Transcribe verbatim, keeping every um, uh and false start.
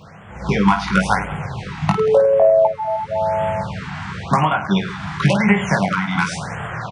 お待ちください。まもなく下り列車が参ります。